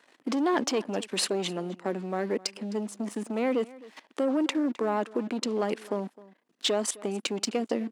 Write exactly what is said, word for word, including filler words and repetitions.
It did not take much persuasion on the part of Margaret to convince Missus Meredith that a winter abroad would be delightful, just they two together.